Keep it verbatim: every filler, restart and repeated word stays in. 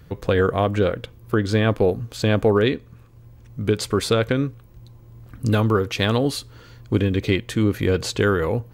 a player object. For example, sample rate, bits per second, number of channels would indicate two if you had stereo,